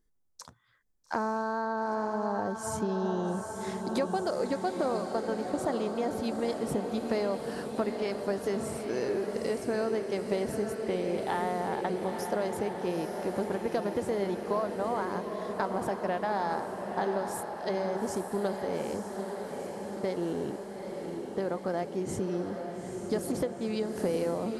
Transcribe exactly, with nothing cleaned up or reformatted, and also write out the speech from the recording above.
Ay, sí. Yo cuando, yo cuando, cuando dijo esa línea sí me sentí feo, porque pues es, eh, es feo de que ves este a- al monstruo ese que, que pues prácticamente se dedicó, ¿no? A, a masacrar a, a los eh, discípulos de, del, de Orokodaki, sí. Yo sí sentí bien feo.